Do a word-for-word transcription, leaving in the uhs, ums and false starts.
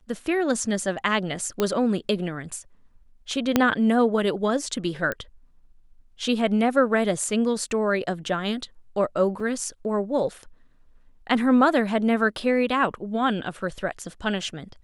The fearlessness of Agnes was only ignorance. She did not know what it was to be hurt. She had never read a single story of giant or ogress or wolf, and her mother had never carried out one of her threats of punishment.